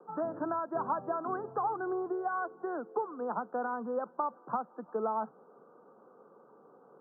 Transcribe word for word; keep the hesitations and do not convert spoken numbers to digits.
देखना जहाजां नूं इकोनॉमी दी आस च घुम्मिया करांगे आपां फर्स्ट क्लास।